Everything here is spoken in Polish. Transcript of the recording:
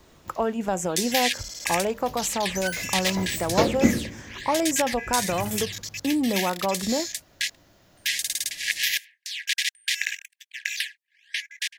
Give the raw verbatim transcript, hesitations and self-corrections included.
oliwa z oliwek, olej kokosowy, olej migdałowy, olej z awokado lub inny łagodny,